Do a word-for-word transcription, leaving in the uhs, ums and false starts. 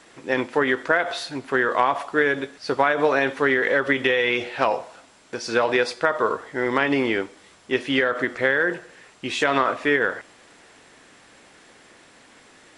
and for your preps, and for your off-grid survival, and for your everyday health. This is L D S Prepper, reminding you, if ye are prepared, ye shall not fear.